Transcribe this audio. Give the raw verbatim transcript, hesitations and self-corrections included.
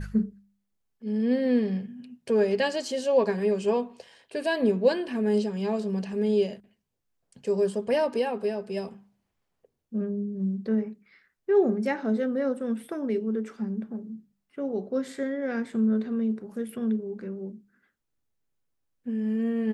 嗯，对，但是其实我感觉有时候，就算你问他们想要什么，他们也就会说不要不要不要不要。嗯，对，因为我们家好像没有这种送礼物的传统，就我过生日啊什么的，他们也不会送礼物给我。嗯。